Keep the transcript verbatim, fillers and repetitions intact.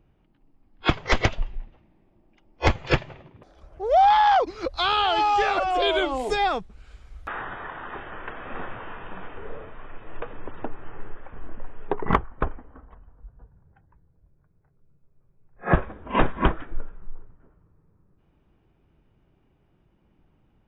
Woo! Oh, he guillotined himself!